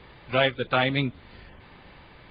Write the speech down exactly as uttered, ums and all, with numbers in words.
drive the timing